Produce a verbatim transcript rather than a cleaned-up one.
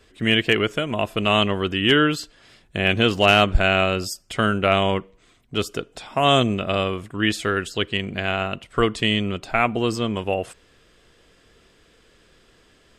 communicate with him off and on over the years, and his lab has turned out just a ton of research looking at protein metabolism of all